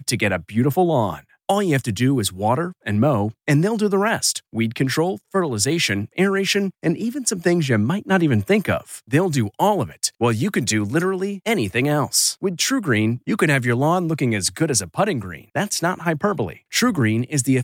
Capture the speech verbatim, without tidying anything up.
to get a beautiful lawn. All you have to do is water and mow, and they'll do the rest. Weed control, fertilization, aeration, and even some things you might not even think of. They'll do all of it, while you can do literally anything else. With TruGreen, you can have your lawn looking as good as a putting green. That's not hyperbole. TruGreen is the